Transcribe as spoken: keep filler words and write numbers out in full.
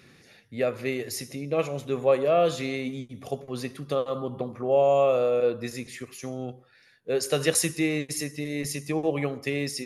Il y avait, c'était une agence de voyage et ils proposaient tout un mode d'emploi, euh, des excursions. Euh, c'est-à-dire, c'était, c'était, c'était orienté,